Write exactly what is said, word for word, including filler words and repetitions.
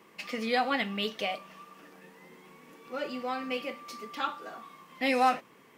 Because you don't want to make it. What, you want to make it to the top though? No, you want